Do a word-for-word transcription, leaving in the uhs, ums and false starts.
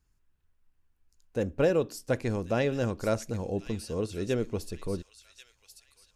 ten prerod z takého naivného, krásneho open source, ideme proste kodiť.